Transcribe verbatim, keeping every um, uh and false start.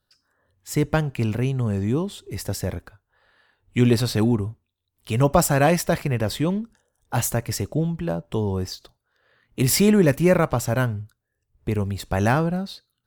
sepan que el reino de Dios está cerca. Yo les aseguro que no pasará esta generación hasta que se cumpla todo esto. El cielo y la tierra pasarán, pero mis palabras